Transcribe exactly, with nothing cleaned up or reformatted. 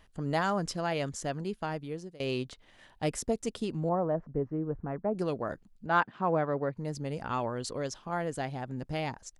From now until I am seventy-five years of age, I expect to keep more or less busy with my regular work, not, however, working as many hours or as hard as I have in the past.